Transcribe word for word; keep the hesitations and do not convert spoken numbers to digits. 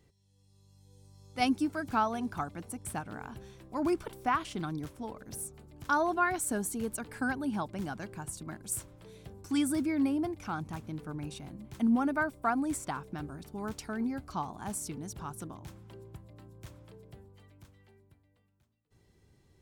Thank you for calling Carpets et cetera, where we put fashion on your floors. All of our associates are currently helping other customers. Please leave your name and contact information, and one of our friendly staff members will return your call as soon as possible.